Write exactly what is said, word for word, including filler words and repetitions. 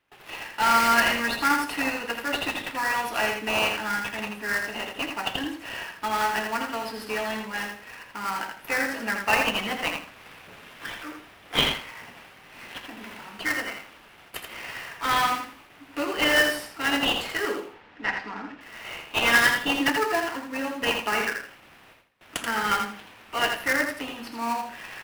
Uh, in response to the first two tutorials I've made on training ferrets, I had a few questions, uh, and one of those is dealing with uh, ferrets and their biting and nipping. Here today. Um, Boo is going to be two next month, and he's never been a real big biter. Um, but ferrets being small